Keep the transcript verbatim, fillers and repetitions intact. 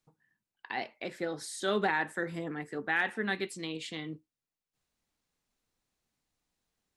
I, I feel so bad for him. I feel bad for Nuggets Nation.